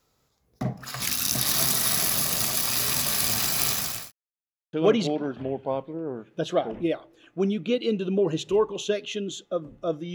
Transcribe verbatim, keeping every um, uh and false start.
Two what and a quarter is more popular? Or? That's right, yeah. When you get into the more historical sections of, of the